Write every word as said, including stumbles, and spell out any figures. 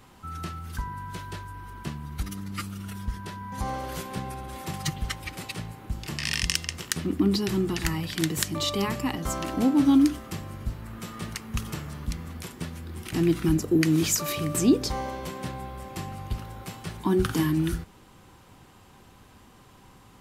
Im unteren Bereich ein bisschen stärker als im oberen, damit man es oben nicht so viel sieht. Und dann